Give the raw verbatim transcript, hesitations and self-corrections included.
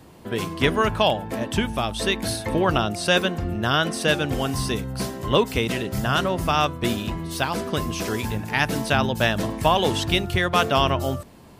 Give her a call at two five six, four nine seven, nine seven one six. Located at nine oh five B South Clinton Street in Athens, Alabama. Follow Skincare by Donna on